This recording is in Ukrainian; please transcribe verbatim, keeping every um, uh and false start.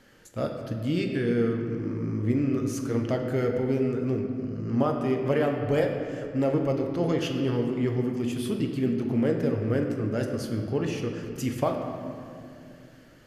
Так, тоді він, скажімо так, повинен ну, мати варіант Б на випадок того, якщо до нього його викличе суд, які він документи, аргументи надасть на свою користь, що цей факт